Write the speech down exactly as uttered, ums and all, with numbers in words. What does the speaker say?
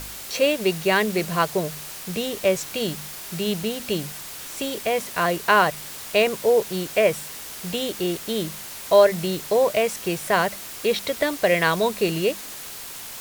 छह विज्ञान विभागों D S T, D B T, C S I R, M O E S, D A ई और D O S के साथ इष्टतम परिणामों के लिए